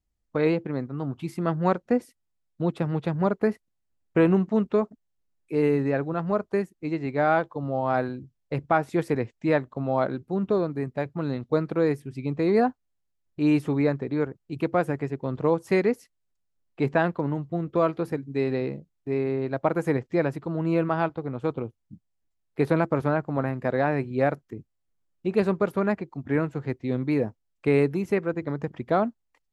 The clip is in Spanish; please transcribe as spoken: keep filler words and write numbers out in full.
Fue experimentando muchísimas muertes, muchas, muchas muertes, pero en un punto eh, de algunas muertes, ella llegaba como al espacio celestial, como al punto donde está como el encuentro de su siguiente vida y su vida anterior. ¿Y qué pasa? Que se encontró seres que estaban como en un punto alto cel- de, de, de la parte celestial, así como un nivel más alto que nosotros, que son las personas como las encargadas de guiarte y que son personas que cumplieron su objetivo en vida, que dice prácticamente explicaban